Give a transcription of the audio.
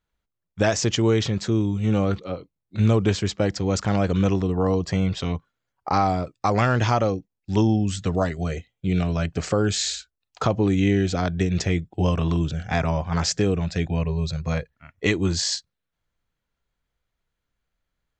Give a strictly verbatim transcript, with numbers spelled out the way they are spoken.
that situation too, you know, uh, no disrespect to us, kind of like a middle of the road team. So I I learned how to lose the right way. You know, like the first couple of years, I didn't take well to losing at all, and I still don't take well to losing. But it was